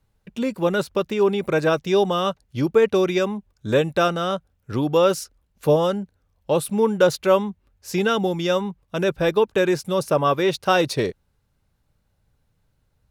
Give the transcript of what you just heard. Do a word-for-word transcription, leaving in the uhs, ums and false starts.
કેટલીક વનસ્પતિઓની પ્રજાતિઓમાં Eupatorium, Lantana, Rubus, Fern, Osmundastrum cinnamomeum અને ફેગોપ્ટેરિસનો સમાવેશ થાય છે.